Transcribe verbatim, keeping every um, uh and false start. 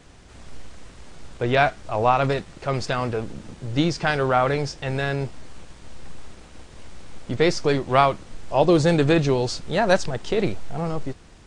But yet, a lot of it comes down to these kind of routings, and then you basically route all those individuals. Yeah, that's my kitty. I don't know if you